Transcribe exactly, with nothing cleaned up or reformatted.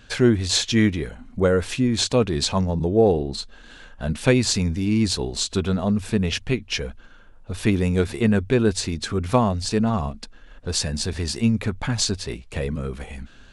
through his studio, where a few studies hung on the walls, and facing the easel stood an unfinished picture, a feeling of inability to advance in art, a sense of his incapacity came over him.